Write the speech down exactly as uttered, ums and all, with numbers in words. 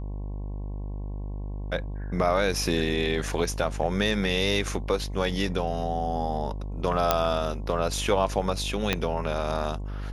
Ouais. Bah ouais, c'est faut rester informé, mais il faut pas se noyer dans dans la dans la surinformation et dans la